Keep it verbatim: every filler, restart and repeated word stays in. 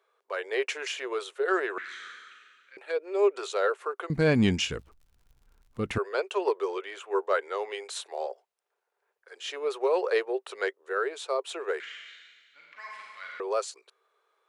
By nature she was very and had no desire for companionship, but her mental abilities were by no means small, and she was well able to make various observations and profit by their lessons.